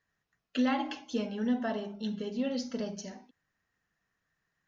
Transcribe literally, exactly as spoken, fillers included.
Clark tiene una pared interior estrecha y